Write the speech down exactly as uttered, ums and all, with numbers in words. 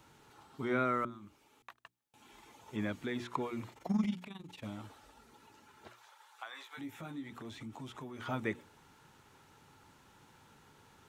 We are um, in a place called Curicancha, and it's very funny because in Cusco we have the